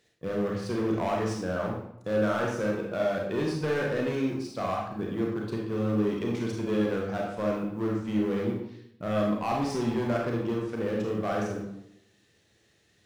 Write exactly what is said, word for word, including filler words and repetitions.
and we're sitting in August now, and I said, uh, is there any stock that you're particularly interested in or had fun reviewing? Um, obviously, you're not going to give financial advice, and